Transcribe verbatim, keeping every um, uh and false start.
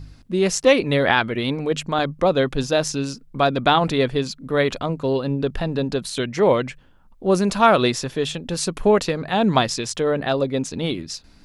The estate near Aberdeen, which my brother possesses by the bounty of his great-uncle independent of Sir George, was entirely sufficient to support him and my sister in elegance and ease.